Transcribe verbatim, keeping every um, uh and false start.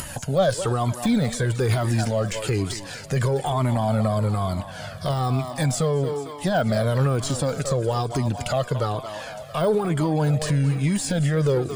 west around Phoenix, there's, they have these large caves that go on and on and on and on. Um, and so, yeah, man, I don't know. It's just a, it's a wild thing to talk about. I want to go into, you said you're the